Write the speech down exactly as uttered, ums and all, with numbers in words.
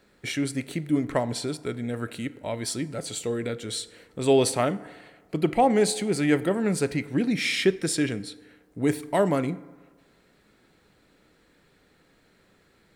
issues. They keep doing promises that they never keep. Obviously, that's a story that just as old as time. But the problem is, too, is that you have governments that take really shit decisions with our money